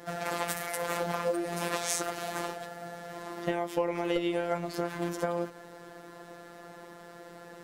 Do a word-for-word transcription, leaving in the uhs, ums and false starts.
Lleva forma Lady Gaga, no sabes esta hora.